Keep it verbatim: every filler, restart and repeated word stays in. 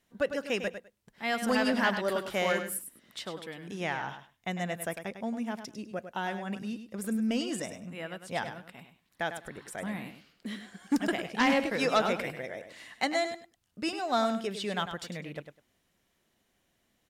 But okay, but I also when you have little kids, children. Yeah. yeah. And then and it's, it's like, like I only have to eat what I want to eat. It was amazing. Yeah, that's yeah. true. Okay. That's, that's pretty exciting. All right. Okay. I have you. Okay, okay, great, great. And then being alone gives you an opportunity to